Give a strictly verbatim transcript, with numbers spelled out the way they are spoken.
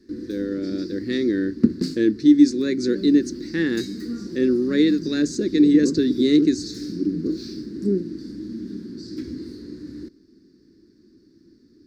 their uh, their hangar, and Peavy's legs are in its path, and right at the last second, he has to yank his...